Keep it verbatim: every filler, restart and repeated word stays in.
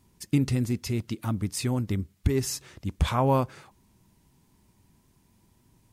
Intensität, die Ambition, den Biss, die Power